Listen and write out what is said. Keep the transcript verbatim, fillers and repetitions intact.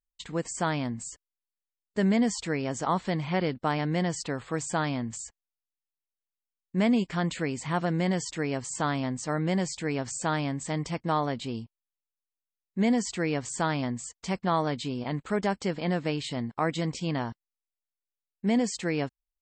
with science. The ministry is often headed by a Minister for Science. Many countries have a Ministry of Science or Ministry of Science and Technology. Ministry of Science, Technology and Productive Innovation, Argentina. Ministry of